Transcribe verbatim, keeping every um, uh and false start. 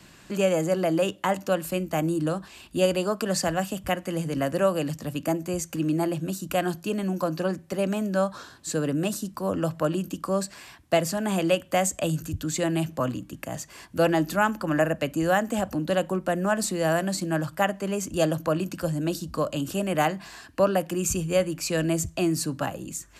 El día de ayer la ley Alto al Fentanilo y agregó que los salvajes cárteles de la droga y los traficantes criminales mexicanos tienen un control tremendo sobre México, los políticos, personas electas e instituciones políticas. Donald Trump, como lo ha repetido antes, apuntó la culpa no a los ciudadanos sino a los cárteles y a los políticos de México en general por la crisis de adicciones en su país.